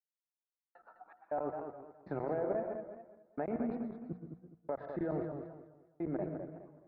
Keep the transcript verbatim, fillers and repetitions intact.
Els discs reben menys versions d'Imer.